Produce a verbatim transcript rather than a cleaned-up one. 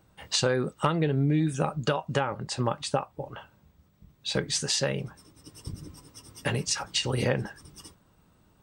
So I'm going to move that dot down to match that one. So it's the same. And it's actually in.